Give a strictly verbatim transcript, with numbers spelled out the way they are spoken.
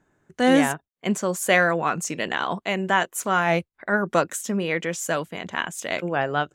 this yeah. until Sarah wants you to know. And that's why her books to me are just so fantastic. Oh, I love